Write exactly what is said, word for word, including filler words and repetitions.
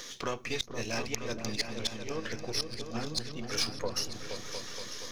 pròpies de l'àrea d'administració, recursos humans i pressupost.